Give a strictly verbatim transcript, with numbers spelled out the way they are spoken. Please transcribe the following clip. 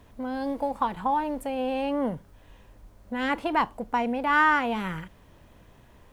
มึงกูขอโทษจริงๆนะที่แบบกูไปไม่ได้อ่ะ